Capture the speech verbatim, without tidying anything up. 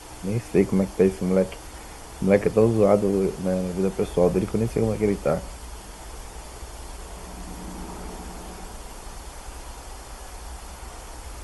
Nem sei como é que tá esse moleque. O moleque é tão zoado na vida pessoal dele que eu nem sei como é que ele tá.